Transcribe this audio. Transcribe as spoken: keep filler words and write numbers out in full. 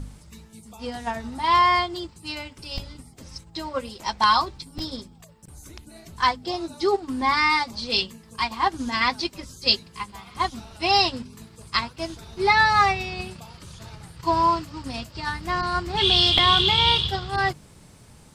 There are many fairy tale stories about me. I can do magic. I have magic stick and I have wings. I can fly. कौन हूँ मैं, क्या नाम है मेरा, मैं कहाँ